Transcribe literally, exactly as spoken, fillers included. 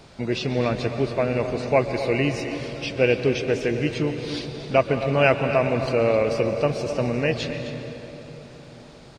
Cum găsim mult la început, spaniolii au fost foarte solizi și pe retur și pe serviciu, dar pentru noi a contat mult să, să luptăm, să stăm în meci.